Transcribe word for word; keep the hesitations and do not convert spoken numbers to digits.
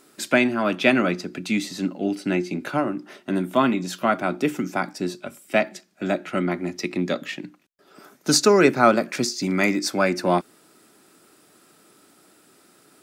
Explain how a generator produces an alternating current, and then finally describe how different factors affect electromagnetic induction. The story of how electricity made its way to our